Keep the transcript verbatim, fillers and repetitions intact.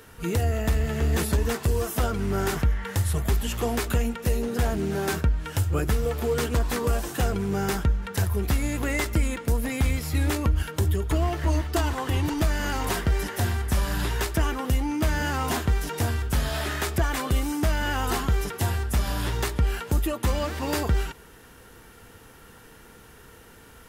Yeah, eu sei da tua fama, só curtes com quem tem grana. Vai de loucuras na tua cama, tá contigo é tipo vício. O teu corpo tá no limão, tá no limão, tá no limão. O teu corpo